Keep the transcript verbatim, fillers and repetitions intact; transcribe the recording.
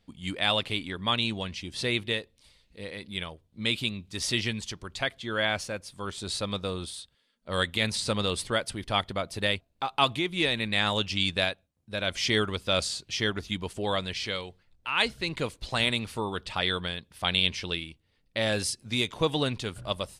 you allocate your money once you've saved it, you know, making decisions to protect your assets versus some of those or against some of those threats we've talked about today. I'll give you an analogy that, that I've shared with us, shared with you before on this show. I think of planning for retirement financially as the equivalent of, of a